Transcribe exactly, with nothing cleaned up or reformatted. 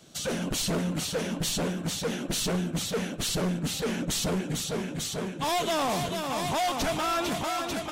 آقا حاکمان